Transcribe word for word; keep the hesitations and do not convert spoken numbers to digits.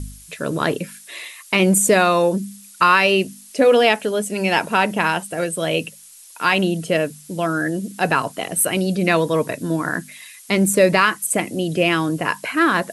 her life. And so I totally, after listening to that podcast, I was like, I need to learn about this. I need to know a little bit more. And so that sent me down that path